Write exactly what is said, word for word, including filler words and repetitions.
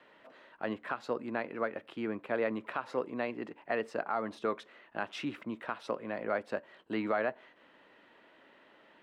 Our Newcastle United writer Kieran Kelly, our Newcastle United editor Aaron Stokes, and our chief Newcastle United writer Lee Ryder.